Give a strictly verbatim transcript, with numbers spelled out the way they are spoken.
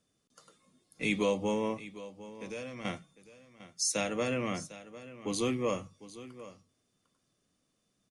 ای بابا، پدر من، سرور من، بزرگوار